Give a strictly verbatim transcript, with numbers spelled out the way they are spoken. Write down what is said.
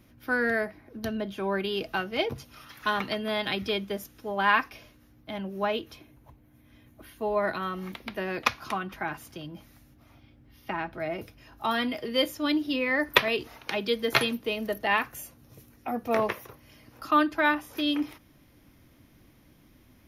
for the majority of it. Um, and then I did this black and white for um, the contrasting fabric. On this one here, right, I did the same thing. The backs are both contrasting.